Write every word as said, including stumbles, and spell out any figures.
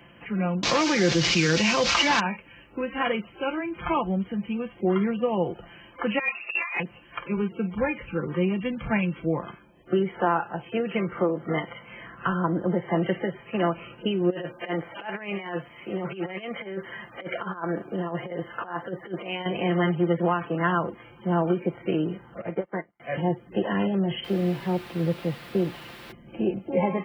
metronome earlier this year to help Jack, who has had a stuttering problem since he was four years old. For Jack, it was the breakthrough they had been praying for. We saw a huge improvement um, with him. Just as, you know, he would have been stuttering as, you know, he went into, um, you know, his class with Suzanne, and when he was walking out, you know, we could see a difference. Has the I A machine helped you with your speech? Do you, has it